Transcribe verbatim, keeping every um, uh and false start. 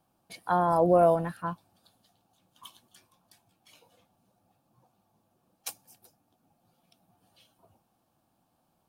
เอ่อ world นะคะ